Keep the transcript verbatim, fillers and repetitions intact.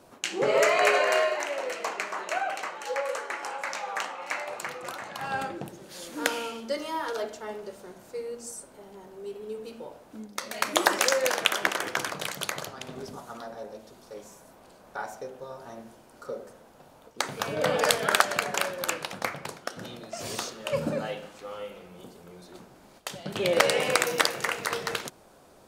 Um, um, Dunya, I like trying different foods and meeting new people. My name is Muhammad. I like to play basketball and cook. My name is Ishmael. I like drawing and making music. Yeah.